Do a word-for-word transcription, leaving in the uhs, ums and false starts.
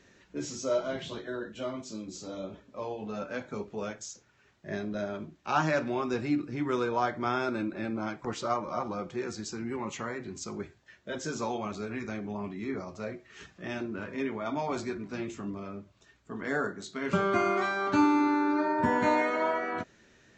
This is uh, actually Eric Johnson's uh, old uh, Echoplex, and um, I had one that he he really liked mine, and and uh, of course I, I loved his. He said, "You want to trade?" And so we. That's his old one. I said, anything belong to you, I'll take. And uh, anyway, I'm always getting things from uh, from Eric, especially.